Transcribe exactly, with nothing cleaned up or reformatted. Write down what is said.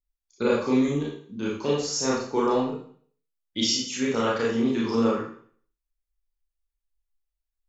La commune de Cons-Sainte-Colombe est située dans l'académie de Grenoble.